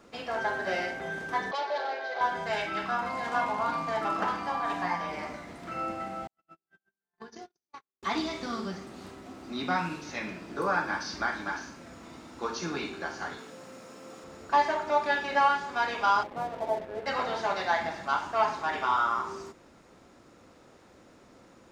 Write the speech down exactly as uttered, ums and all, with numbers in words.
到着です。はちごゼロいちばん線、横浜線はごばん線ろくばん線お乗り換えです。ご乗車ありがとうございます。にばん線、ドアが閉まります。ご注意ください。快速東京行きドア閉まります。でご乗車お願いいたします。ドア閉まります。